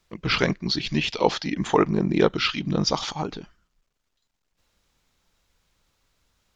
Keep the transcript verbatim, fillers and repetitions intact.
beschränken sich nicht auf die im Folgenden näher beschriebenen Sachverhalte.